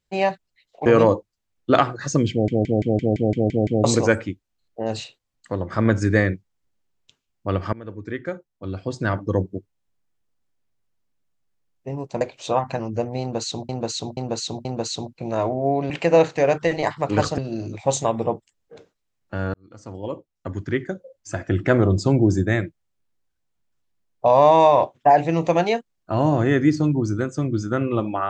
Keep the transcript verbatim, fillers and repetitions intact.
كورونا. خيارات: لا احمد حسن مش موجود، عمرو اصلا. زكي ماشي. ولا محمد زيدان ولا محمد ابو تريكه ولا حسني عبد ربه. اتنين وتماكي بصراحة كان قدام مين، بس ممكن بس ممكن بس ممكن بس ممكن أقول كده اختيارات تاني. أحمد الاخت... حسن، حسني عبد الرب. آه للاسف غلط، ابو تريكه ساعه الكاميرون، سونج وزيدان. آه بتاع ألفين وتمانية. اه هي دي سونج وزيدان، سونج وزيدان لما